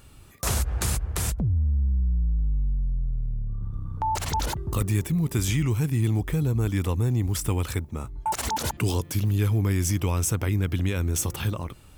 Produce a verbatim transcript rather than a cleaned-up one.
قد يتم تسجيل هذه المكالمة لضمان مستوى الخدمة. تغطي المياه ما يزيد عن سبعين بالمئة من سطح الأرض.